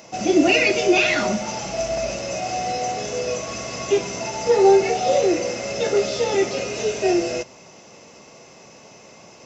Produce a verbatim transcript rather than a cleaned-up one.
Then where is it now? It's no longer here. It was shattered to pieces.